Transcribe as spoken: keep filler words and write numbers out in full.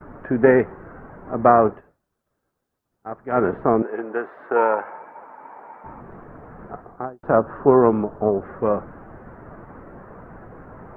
today about Afghanistan in this uh, I S A F forum of uh,